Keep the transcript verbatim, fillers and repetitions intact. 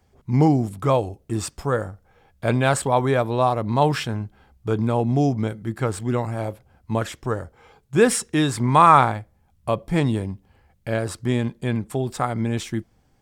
move, go is prayer. And that's why we have a lot of motion, but no movement, because we don't have much prayer. This is my opinion as being in full-time ministry.